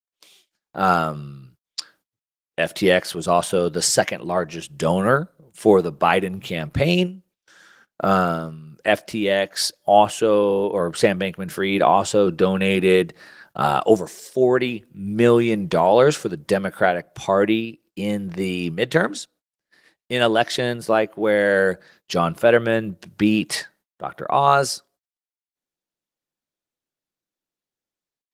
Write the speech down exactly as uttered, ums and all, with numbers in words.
Um, F T X was also the second largest donor for the Biden campaign. Um, F T X also, or Sam Bankman-Fried also donated uh, over forty million dollars for the Democratic Party in the midterms. In elections like where John Fetterman beat Doctor Oz.